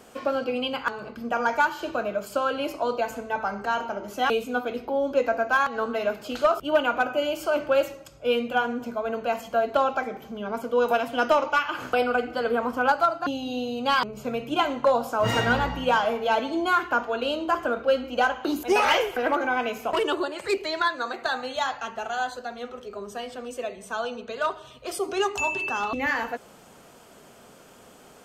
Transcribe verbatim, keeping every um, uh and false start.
Cuando te vienen a pintar la calle, ponen los soles o te hacen una pancarta, lo que sea, diciendo feliz cumple, ta ta ta, el nombre de los chicos. Y bueno, aparte de eso, después entran, se comen un pedacito de torta, que mi mamá se tuvo que ponerse una torta. Bueno, un ratito les voy a mostrar la torta. Y nada, se me tiran cosas, o sea, me van a tirar desde harina hasta polenta, hasta me pueden tirar pizza. Esperemos que no hagan eso. Bueno, con ese tema mi mamá estaba media aterrada, yo también, porque como saben yo me hice el alisado y mi pelo es un pelo complicado. Y nada,